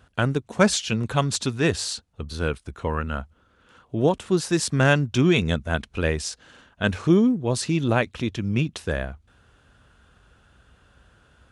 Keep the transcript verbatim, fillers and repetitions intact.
"And the question comes to this," observed the coroner. "What was this man doing at that place, and who was he likely to meet there?"